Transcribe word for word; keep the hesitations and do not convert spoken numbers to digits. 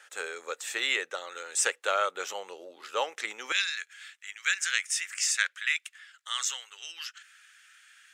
Euh, votre fille est dans un secteur de zone rouge. Donc, les nouvelles, les nouvelles directives qui s'appliquent en zone rouge